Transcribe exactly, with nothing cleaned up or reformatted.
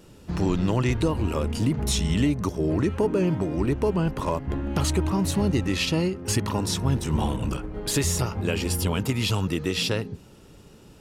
Poudre, on les dorlote, les petits, les gros, les pas bien beaux, les pas bien propres. Parce que prendre soin des déchets, c'est prendre soin du monde. C'est ça, la gestion intelligente des déchets